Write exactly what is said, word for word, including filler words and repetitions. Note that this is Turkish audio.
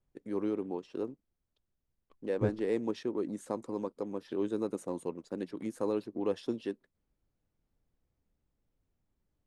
yoruyorum bu açıdan. Yani bence en başı bu insan tanımaktan başlıyor. O yüzden de sana sordum. Sen de çok insanlara çok uğraştığın için